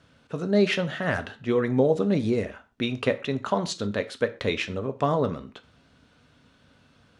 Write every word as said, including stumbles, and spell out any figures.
For the nation had, during more than a year, been kept in constant expectation of a Parliament.